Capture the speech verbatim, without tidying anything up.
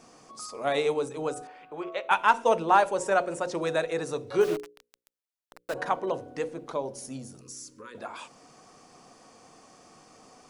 Right? It was, it was, it, I, I thought life was set up in such a way that it is a good, a couple of difficult seasons, right?